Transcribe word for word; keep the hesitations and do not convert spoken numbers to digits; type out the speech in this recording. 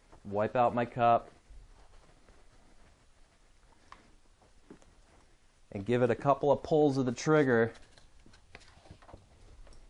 wipe out my cup, and give it a couple of pulls of the trigger.